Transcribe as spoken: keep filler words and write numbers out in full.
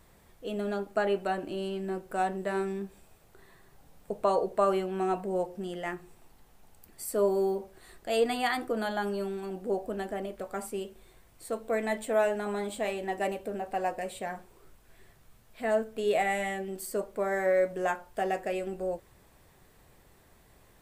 ino nagpariban, eh, nagkandang upaw-upaw yung mga buhok nila. So, kaya inayaan ko na lang yung buhok ko na ganito kasi super natural naman siya eh, na ganito na talaga siya. Healthy and super black talaga yung buhok.